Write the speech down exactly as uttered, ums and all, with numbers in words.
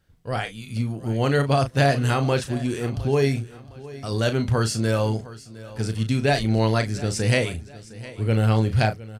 Right. You, you wonder about that, and how much will you employ eleven personnel? Because if you do that, you're more likely going to say, hey, we're going to only have